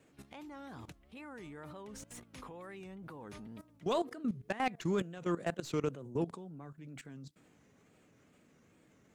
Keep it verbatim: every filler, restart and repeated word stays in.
And now, here are your hosts, Corey and Gordon. Welcome back to another episode of the Local Marketing Trends